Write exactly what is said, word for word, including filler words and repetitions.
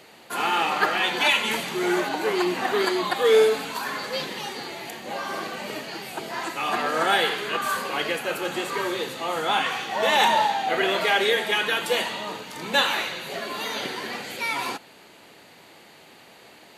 All right, can you groove, groove, groove, groove? All right, that's, I guess that's what disco is. All right, now, everybody look out here and count down ten, nine,